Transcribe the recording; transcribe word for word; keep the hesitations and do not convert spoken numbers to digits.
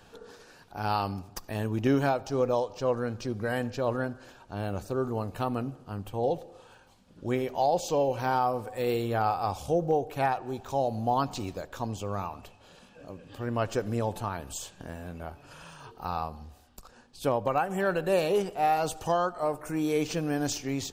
Um, and we do have two adult children, two grandchildren, and a third one coming, I'm told. We also have a, uh, a hobo cat we call Monty that comes around uh, pretty much at meal times. And uh, um, so, but I'm here today as part of Creation Ministries